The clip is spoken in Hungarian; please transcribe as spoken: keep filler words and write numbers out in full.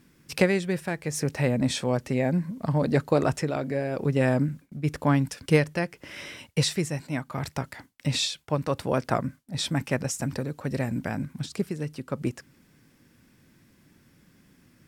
Egy kevésbé felkészült helyen is volt ilyen, ahol gyakorlatilag ugye bitcoint kértek, és fizetni akartak. És pont ott voltam, és megkérdeztem tőlük, hogy rendben, most kifizetjük a bitcoint.